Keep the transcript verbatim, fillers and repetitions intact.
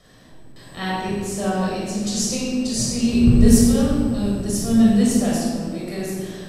And it's uh, it's interesting to see this film, uh, this film and this festival, because